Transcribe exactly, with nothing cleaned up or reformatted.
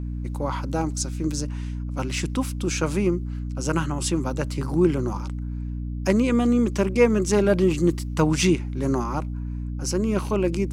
כוח אדם, כספים וזה, אבל לשיתוף תושבים, אז אנחנו עושים ועדת היגוי לנוער. אני, אם אני מתרגם את זה ללג'נת תאוג'יה לנוער, אז אני יכול להגיד